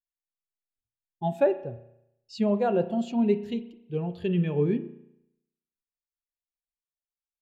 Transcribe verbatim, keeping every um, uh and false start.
En fait, si on regarde la tension électrique de l'entrée numéro un,